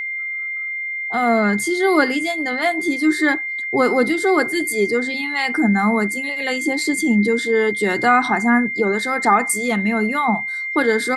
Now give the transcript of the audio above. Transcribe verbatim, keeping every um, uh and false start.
呃，其实我理解你的问题，就是我我就说我自己，就是因为可能我经历了一些事情，就是觉得好像有的时候着急也没有用，或者说。